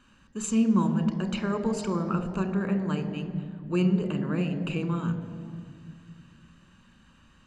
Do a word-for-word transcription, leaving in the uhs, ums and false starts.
The same moment, a terrible storm of thunder and lightning, wind and rain came on.